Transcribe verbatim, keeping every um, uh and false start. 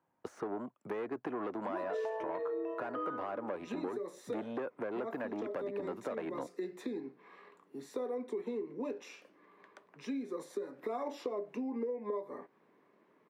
ഹ്രസ്വവും വേഗത്തിലുള്ളതുമായ stroke കനത്ത ഭാരം വഹിക്കുമ്പോൾ വില്ല് വെള്ളത്തിനടിയിൽ പതിക്കുന്നത് തടയുന്നു. He said unto him, which Jesus said, Thou shalt do no murder.